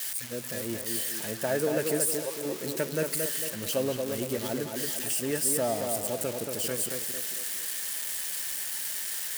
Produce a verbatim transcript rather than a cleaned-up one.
تعيش يعني. انت عايز اقول لك يس انت ابنك ان شاء الله لما هيجي يا معلم هتلاقيه لسه في فتره كنت شايف